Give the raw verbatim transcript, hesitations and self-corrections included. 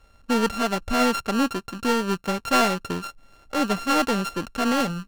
he would have a parish committee to deal with the charities. All the hardens would come in.